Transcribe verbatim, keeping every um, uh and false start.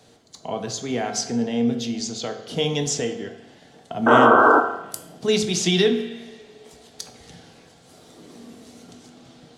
All this we ask in the name of Jesus, our King and Savior. Amen. Please be seated.